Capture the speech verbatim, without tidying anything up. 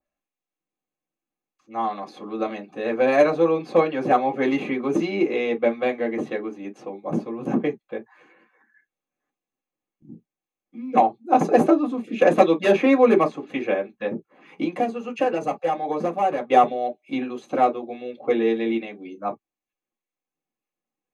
No, no, assolutamente. E ve era solo un sogno, siamo felici così e ben venga che sia così, insomma, assolutamente. No, ass è stato sufficie è stato piacevole ma sufficiente. In caso succeda sappiamo cosa fare, abbiamo illustrato comunque le le linee guida.